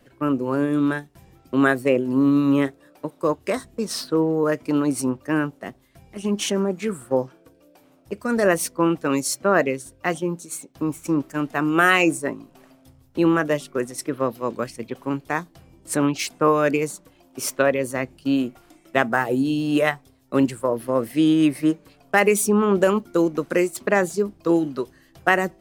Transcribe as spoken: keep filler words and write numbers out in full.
quando ama uma velhinha ou qualquer pessoa que nos encanta, a gente chama de vó. E quando elas contam histórias, a gente se, se encanta mais ainda. E uma das coisas que vovó gosta de contar são histórias, histórias aqui da Bahia, onde vovó vive, para esse mundão todo, para esse Brasil todo, para